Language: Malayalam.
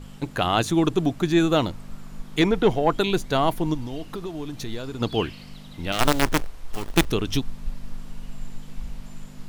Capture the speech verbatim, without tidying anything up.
കാശ് കൊടുത്ത് ബുക്ക് ചെയ്തതാണ്. എന്നിട്ട് ഹോട്ടലിലെ സ്റ്റാഫ് ഒന്ന് നോക്കുക പോലും ചെയ്യാതിരുന്നപ്പോൾ ഞാൻ അങ്ങോട്ട് പൊട്ടിത്തെറിച്ചു.